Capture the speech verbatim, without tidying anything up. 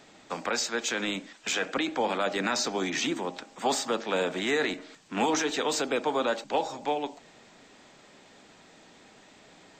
Som presvedčený, že pri pohľade na svoj život vo svetle viery môžete o sebe povedať: Boh bol